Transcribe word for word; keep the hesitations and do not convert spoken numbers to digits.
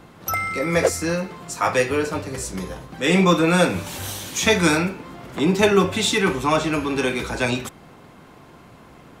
겜맥스 사백을 선택했습니다. 메인보드는 최근 인텔로 피씨를 구성하시는 분들에게 가장